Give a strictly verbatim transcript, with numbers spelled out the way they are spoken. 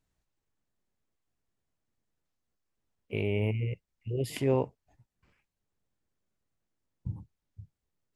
えー、どうしよう。